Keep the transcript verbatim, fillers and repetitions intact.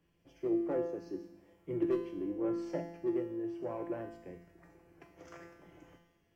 Industrial processes individually were set within this wild landscape.